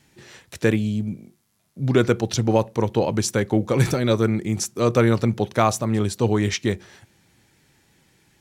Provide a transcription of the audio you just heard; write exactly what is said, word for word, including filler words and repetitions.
který budete potřebovat pro to, abyste koukali tady na ten, tady na ten podcast a měli z toho ještě